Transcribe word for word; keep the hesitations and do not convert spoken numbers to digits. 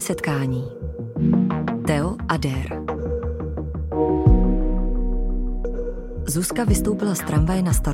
Setkání. Theo a Der. Zuzka vystoupila z tramvaje na starou